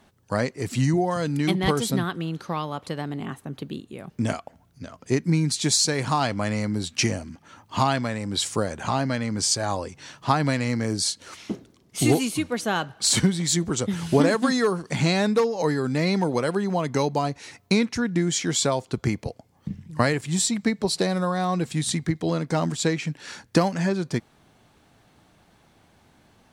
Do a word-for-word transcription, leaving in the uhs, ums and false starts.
right? If you are a new person. And that person, does not mean crawl up to them and ask them to beat you. No, no. It means just say, hi, my name is Jim. Hi, my name is Fred. Hi, my name is Sally. Hi, my name is... Susie Super Sub. Susie Super Sub. Whatever your handle or your name or whatever you want to go by, introduce yourself to people, right? If you see people standing around, if you see people in a conversation, don't hesitate.